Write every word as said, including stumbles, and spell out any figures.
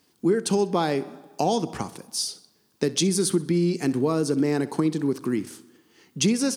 We're told by all the prophets that Jesus would be and was a man acquainted with grief. Jesus